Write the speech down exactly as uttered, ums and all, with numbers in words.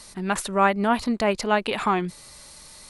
I must ride night and day till I get home.